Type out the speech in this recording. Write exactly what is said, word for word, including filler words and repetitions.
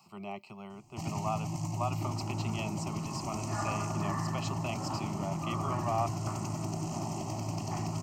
vernacular. There have been a lot of a lot of folks pitching in, so we just wanted to say, you know, special thanks to uh, Gabriel Roth,